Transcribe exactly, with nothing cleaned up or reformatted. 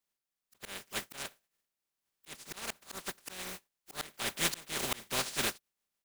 Okay? Like that, it's not a perfect thing, right? I do think it will be busted at